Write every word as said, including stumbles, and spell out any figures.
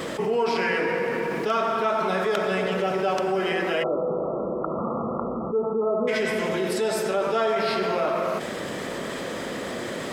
Боже, так как, наверное, никогда более на человечество в лице страдающего